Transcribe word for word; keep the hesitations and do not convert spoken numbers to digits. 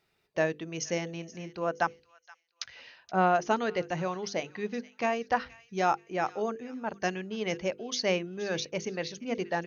käyttäytymiseen, niin, niin tuota, ää, sanoit, että he on usein kyvykkäitä ja, ja olen ymmärtänyt niin, että he usein myös, esimerkiksi jos mietitään